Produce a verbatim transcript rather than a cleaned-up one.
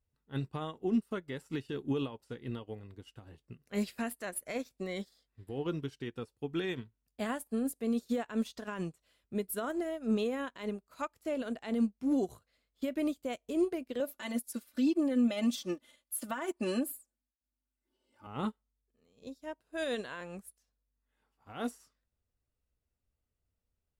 ein paar unvergessliche Urlaubserinnerungen gestalten. Ich fass das echt nicht. Worin besteht das Problem? Erstens bin ich hier am Strand mit Sonne, Meer, einem Cocktail und einem Buch. Hier bin ich der Inbegriff eines zufriedenen Menschen. Zweitens... Ja? Ich habe Höhenangst. Was?